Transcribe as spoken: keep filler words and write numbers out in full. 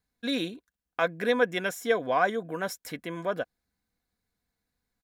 ओली, अग्रिमदिनस्य वायुगुणस्थितिं वद।